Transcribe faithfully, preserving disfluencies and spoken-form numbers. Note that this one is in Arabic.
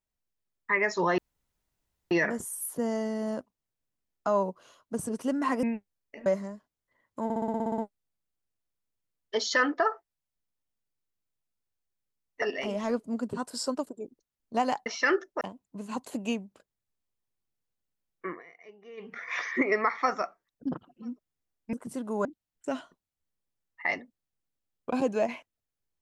حاجة صغيرة. بس اه أو بس بتلم حاجات م- جواها. أوه، الشنطة ولا ايه؟ هي حاجة ممكن تتحط في الشنطة في الجيب. لا لا، الشنطة. بتتحط في الجيب. م- الجيب. المحفظة. ناس كتير جواها. صح. حلو. واحد واحد.